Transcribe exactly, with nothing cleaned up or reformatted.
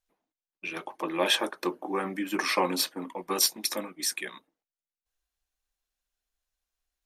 "rzekł Podlasiak do głębi wzruszony swym obecnym stanowiskiem."